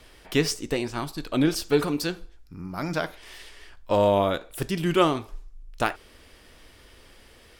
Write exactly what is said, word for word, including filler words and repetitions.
gæst i dagens afsnit. Og Niels, velkommen til. Mange tak. Og for de lyttere, der